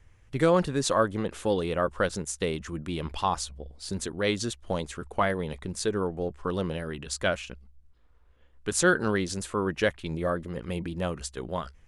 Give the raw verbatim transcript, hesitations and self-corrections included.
To go into this argument fully at our present stage would be impossible, since it raises points requiring a considerable preliminary discussion. But certain reasons for rejecting the argument may be noticed at once.